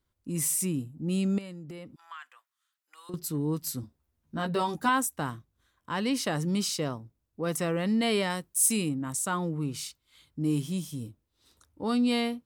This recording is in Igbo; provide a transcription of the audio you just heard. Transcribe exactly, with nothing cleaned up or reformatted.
isii n'ime nde mmadụ n'otu otu. Na Doncaster, Alicia Mitchell wetara nne ya tii na sandwich n'ehihie. Onye